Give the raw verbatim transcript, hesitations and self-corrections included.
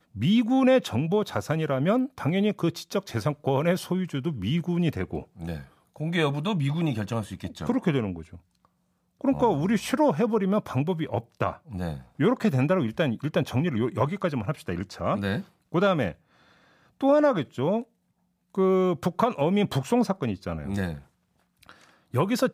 미군의 정보 자산이라면 당연히 그 지적 재산권의 소유주도 미군이 되고 네. 공개 여부도 미군이 결정할 수 있겠죠. 그렇게 되는 거죠. 그러니까 어. 우리 싫어해버리면 방법이 없다. 네. 이렇게 된다고 일단 일단 정리를 여기까지만 합시다. 일 차. 네. 그다음에 또 하나겠죠. 그 북한 어민 북송 사건이 있잖아요. 네. 여기서